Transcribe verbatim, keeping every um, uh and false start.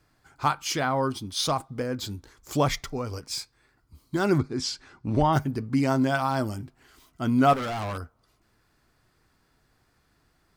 hot showers and soft beds and flush toilets. None of us wanted to be on that island another hour.